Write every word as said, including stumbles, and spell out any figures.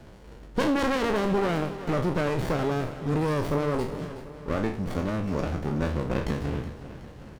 Waalaikumsalam warahmatullahi wabarakatuh.